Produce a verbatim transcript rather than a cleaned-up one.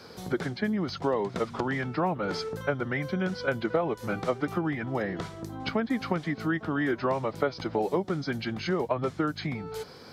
the continuous growth of Korean dramas, and the maintenance and development of the Korean wave. twenty twenty-three Korea Drama Festival opens in Jeonju on the thirteenth.